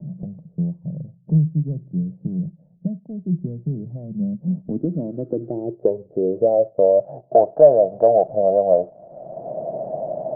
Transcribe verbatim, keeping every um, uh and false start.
风说好了，故事就结束了。那故事结束以后呢，我就想要跟大家总结一下说，我个人跟我朋友认为